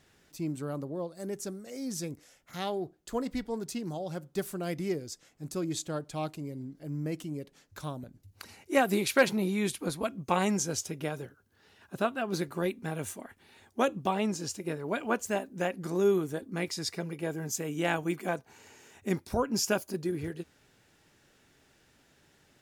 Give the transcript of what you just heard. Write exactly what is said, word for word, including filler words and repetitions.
teams around the world. And it's amazing how twenty people in the team all have different ideas until you start talking and, and making it common. Yeah, the expression he used was what binds us together. I thought that was a great metaphor. What binds us together? What, what's that, that glue that makes us come together and say, yeah, we've got important stuff to do here.